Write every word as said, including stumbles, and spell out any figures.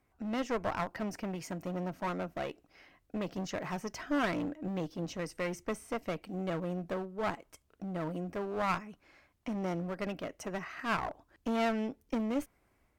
Measurable outcomes can be something in the form of like making sure it has a time, making sure it's very specific, knowing the what, knowing the why, and then we're going to get to the how. And in this